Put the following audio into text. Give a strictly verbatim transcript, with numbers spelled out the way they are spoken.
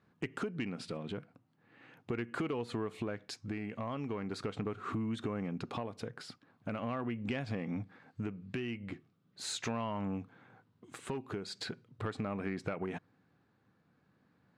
It could be nostalgia, but it could also reflect the ongoing discussion about who's going into politics. And are we getting the big, strong, focused personalities that we have?